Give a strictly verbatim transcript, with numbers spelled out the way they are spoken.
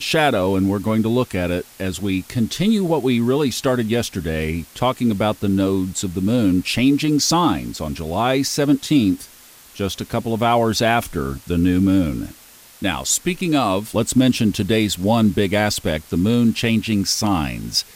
shadow, and we're going to look at it as we continue what we really started yesterday, talking about the nodes of the moon changing signs on July seventeenth, just a couple of hours after the new moon. Now, speaking of, let's mention today's one big aspect, the moon changing signs.